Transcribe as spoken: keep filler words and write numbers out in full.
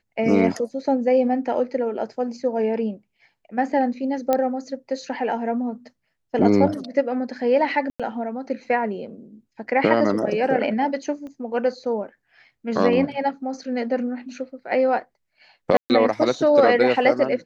آه، امم. خصوصا زي ما انت قلت لو الأطفال دي صغيرين. مثلا في ناس بره مصر بتشرح الأهرامات، فالأطفال امم. مش بتبقى متخيلة حجم الأهرامات الفعلي، فاكراها حاجة فعلا. اه صغيرة فعلا. لأنها بتشوفه في مجرد صور. مش اه. زينا هنا في مصر نقدر نروح نشوفه في أي وقت. طب لو رحلات يخشوا افتراضية الرحلات فعلا.